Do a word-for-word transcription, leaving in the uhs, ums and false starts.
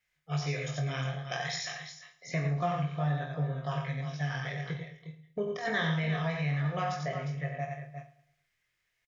asioista määrättäessä. Sen mukaan lailla kun on tarkemmin säädelty. Mutta tänään meillä aiheena on lasten yhdenvertaisuus.